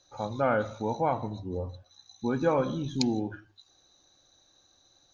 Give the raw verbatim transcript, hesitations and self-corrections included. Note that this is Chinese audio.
唐代佛画风格，佛教艺术